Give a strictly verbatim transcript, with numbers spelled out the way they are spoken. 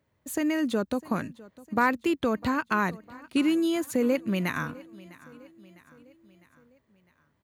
BSNL ᱡᱚᱛᱚᱠᱷᱚᱱ ᱵᱟᱹᱲᱛᱤ ᱴᱚᱴᱷᱟ ᱟᱨ ᱠᱤᱨᱤᱧᱤᱭᱟᱹ ᱥᱮᱞᱮᱫ ᱢᱮᱱᱟᱜᱼᱟ ᱾